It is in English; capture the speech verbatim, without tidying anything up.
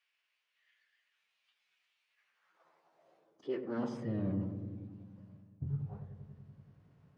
Get well soon.